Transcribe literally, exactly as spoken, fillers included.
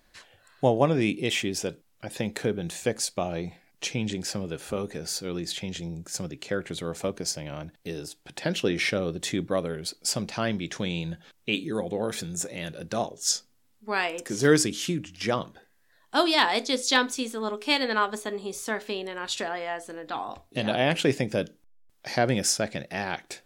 Well, one of the issues that I think could have been fixed by changing some of the focus, or at least changing some of the characters we're focusing on, is potentially show the two brothers some time between eight-year-old orphans and adults. Right. Because there is a huge jump. Oh, yeah. It just jumps. He's a little kid, and then all of a sudden he's surfing in Australia as an adult. And yep. I actually think that having a second act